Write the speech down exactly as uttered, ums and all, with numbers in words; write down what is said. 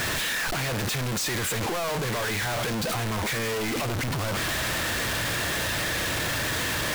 I had the tendency to think, well, they've already happened, I'm okay, other people have